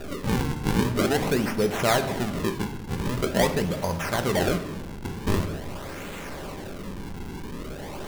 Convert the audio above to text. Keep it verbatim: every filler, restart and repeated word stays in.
Double-Space website open on Saturday.